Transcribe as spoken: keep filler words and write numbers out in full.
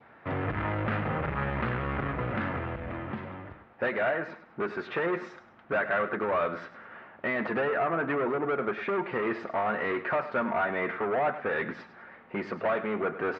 Hey guys, this is Chase, that guy with the gloves, and today I'm going to do a little bit of a showcase on a custom I made for Wadfigs. He supplied me with this